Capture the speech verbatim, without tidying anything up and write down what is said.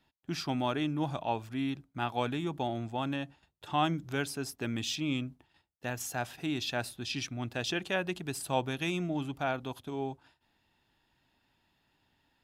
تو شماره نه آوریل مقاله‌ای با عنوان Time versus the Machine در صفحه شصت و شش منتشر کرده که به سابقه این موضوع پرداخته و